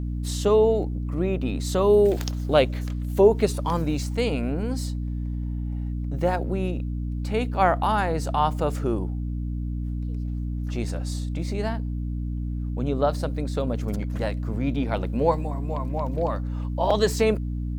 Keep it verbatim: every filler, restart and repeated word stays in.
so greedy, so like focused on these things that we take our eyes off of who? Jesus. Do you see that? When you love something so much, when you that greedy heart, like more, more, more, more, more, all the same